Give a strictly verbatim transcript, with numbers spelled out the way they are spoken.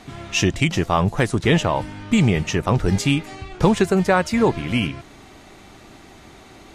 使体脂肪快速减少，避免脂肪囤积，同时增加肌肉比例。